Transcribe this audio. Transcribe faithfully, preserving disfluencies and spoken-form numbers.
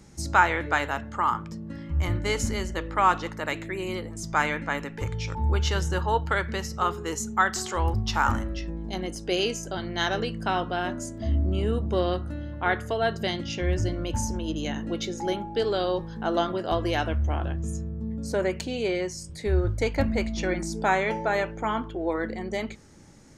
inspired by that prompt. And this is the project that I created inspired by the picture, which is the whole purpose of this Art Stroll challenge. And it's based on Natalie Kalbach's new book, Artful Adventures in Mixed Media, which is linked below along with all the other products. So the key is to take a picture inspired by a prompt word and then